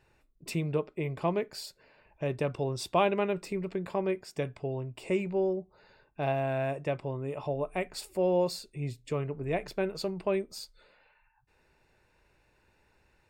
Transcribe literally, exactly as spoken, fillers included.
teamed up in comics. Uh, Deadpool and Spider-Man have teamed up in comics. Deadpool and Cable. Uh, Deadpool and the whole X-Force. He's joined up with the X-Men at some points.